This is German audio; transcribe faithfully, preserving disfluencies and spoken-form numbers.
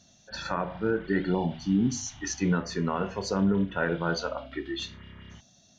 Zweitfarbe d'Églantines ist die Nationalversammlung teilweise abgewichen.